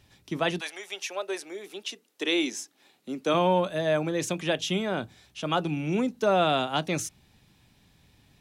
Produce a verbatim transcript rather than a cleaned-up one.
que vai de dois mil e vinte e um a dois mil e vinte e três. Então, é uma eleição que já tinha chamado muita atenção